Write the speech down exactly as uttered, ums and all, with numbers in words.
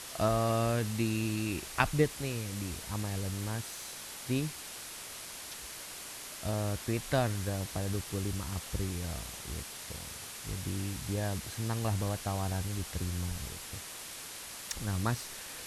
uh, di update nih di sama Elon Musk di uh, Twitter pada dua puluh lima April gitu. Jadi dia senang lah bahwa tawarannya diterima gitu. Nah, Mas